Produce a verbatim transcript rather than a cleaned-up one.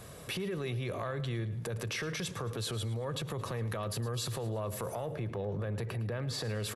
Repeatedly, he argued that the church's purpose was more to proclaim God's merciful love for all people than to condemn sinners